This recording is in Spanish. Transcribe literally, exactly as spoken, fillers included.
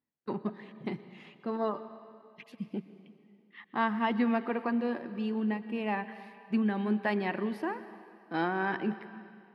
Como como ajá, yo me acuerdo cuando vi una que era de una montaña rusa, ah,